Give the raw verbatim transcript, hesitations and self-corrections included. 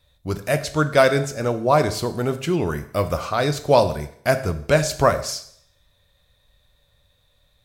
with expert guidance and a wide assortment of jewelry of the highest quality at the best price.